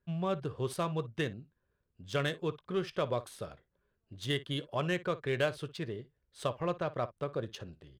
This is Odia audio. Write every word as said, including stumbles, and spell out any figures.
ମହମ୍ମଦ୍ ହୁସାମୁଦ୍ଦିନ୍ ଜଣେ ଉତ୍କୃଷ୍ଟ ବକ୍ସର୍, ଯିଏକି ଅନେକ କ୍ରୀଡ଼ା ସୂଚୀରେ ସଫଳତା ପ୍ରାପ୍ତ କରିଛନ୍ତି ।